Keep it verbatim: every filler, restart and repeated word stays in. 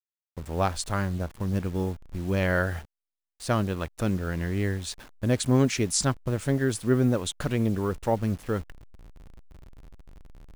Well, the last time that formidable beware sounded like thunder in her ears. The next moment she had snapped with her fingers the ribbon that was cutting into her throbbing throat.